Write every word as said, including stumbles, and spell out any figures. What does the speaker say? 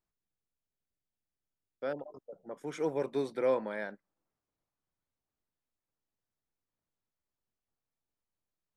فاهم قصدك، ما فيهوش اوفر دوز دراما يعني.